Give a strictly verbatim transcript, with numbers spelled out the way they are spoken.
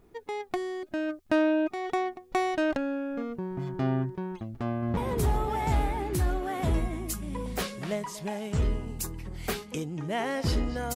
Let's make it national.